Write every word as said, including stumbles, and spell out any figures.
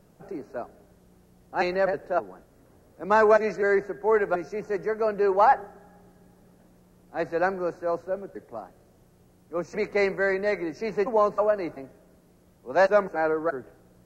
I'll tell you something. I ain't never a tough one. And my wife is very supportive of me. She said, "You're going to do what?" I said, "I'm going to sell cemetery plots." Well, she became very negative. She said, "You won't sell anything." Well, that's not a record.